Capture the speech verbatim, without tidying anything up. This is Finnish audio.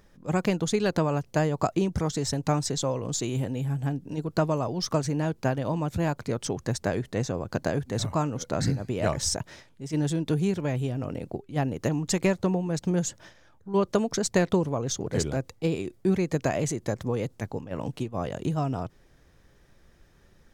rakentui sillä tavalla, että tämä, joka improsi sen tanssisoolun siihen, niin hän, hän niin kuin tavallaan uskalsi näyttää ne omat reaktiot suhteessa tämä yhteisöön, vaikka tämä yhteisö no. kannustaa siinä vieressä. Niin siinä syntyi hirveän hieno niin kuin jännite, mutta se kertoo mun mielestä myös luottamuksesta ja turvallisuudesta, Kyllä. että ei yritetä esittää, että voi että kun meillä on kivaa ja ihanaa.